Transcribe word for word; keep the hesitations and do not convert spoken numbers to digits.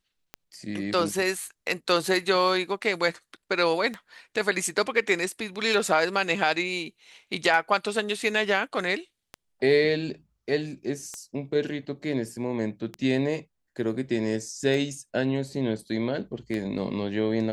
Sí, pues Entonces, entonces yo digo que bueno, pero bueno, te felicito porque tienes Pitbull y lo sabes manejar y, y ya, ¿cuántos años tiene allá con él? él, él es un perrito que en este momento tiene, creo que tiene seis años si no estoy mal, porque no, no llevo bien